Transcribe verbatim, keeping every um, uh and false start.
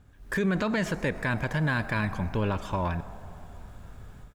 คือมันต้องเป็นสเต็ปการพัฒนาการของตัวละคร